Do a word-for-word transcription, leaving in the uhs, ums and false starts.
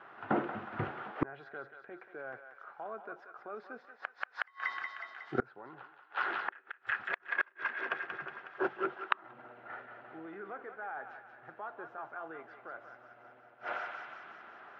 Now I'm just going to pick the collet that's closest. This one. Will you look at that? I bought this off AliExpress.